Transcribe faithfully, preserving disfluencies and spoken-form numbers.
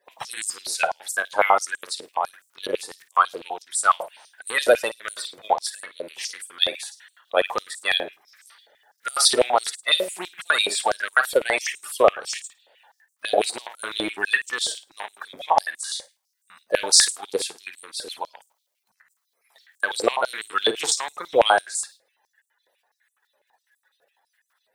bodies themselves, their powers limited by, limited by the Lord himself. And here's, I think, the most important statement that Schaeffer makes, I quote again. Thus, in almost every place where the Reformation flourished, there was not only religious non-compliance, there was civil disobedience as well. There was not only religious non-compliance,